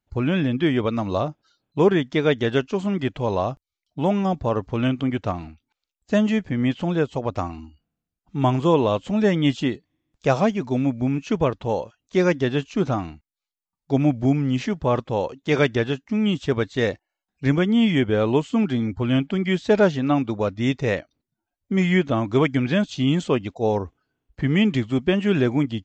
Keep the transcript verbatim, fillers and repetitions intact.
폴린 린도 유반남라 로리케가 계절 조숨기 토라 롱가 바로 폴린 동규당 센주 비미 송례 속바당 망조라 송례니시 갸가기 고무 붐추 바르토 깨가 계절 주당 고무 붐니슈 바르토 깨가 계절 중니 제바체 리바니 유베 로숨링 폴린 동규 세라시 낭두바 디테 미유당 그바 겸전 시인소기 콜 비민 딕주 벤주 레군기